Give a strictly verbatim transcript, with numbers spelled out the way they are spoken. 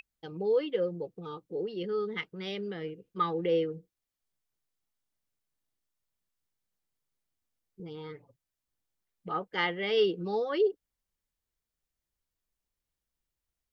muối, đường, bột ngọt, củ vị hương, hạt nêm, rồi màu đều nè, bột cà ri, muối,